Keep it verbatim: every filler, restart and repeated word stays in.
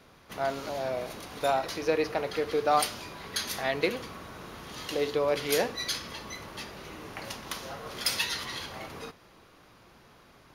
and uh, the scissor is connected to the handle placed over here.